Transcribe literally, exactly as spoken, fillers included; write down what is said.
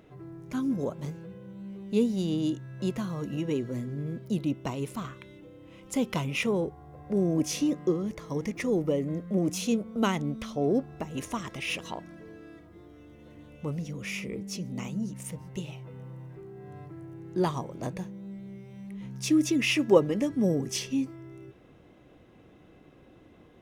当我们也以一道鱼尾纹、一缕白发，在感受母亲额头的皱纹、母亲满头白发的时候，我们有时竟难以分辨，老了的究竟是我们的母亲，